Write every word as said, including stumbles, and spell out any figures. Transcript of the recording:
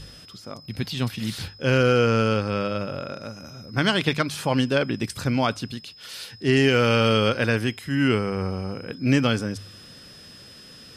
tout ça. Du petit Jean-Philippe. Euh, ma mère est quelqu'un de formidable et d'extrêmement atypique. Et euh, elle a vécu, euh, née dans les années